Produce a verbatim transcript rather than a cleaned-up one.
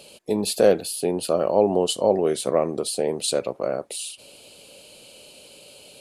Instead, since I almost always run the same set of apps